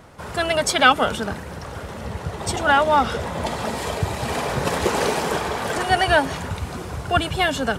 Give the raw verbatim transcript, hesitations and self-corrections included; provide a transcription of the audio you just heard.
跟那个切凉粉似的，切出来哇，跟个那个玻璃片似的。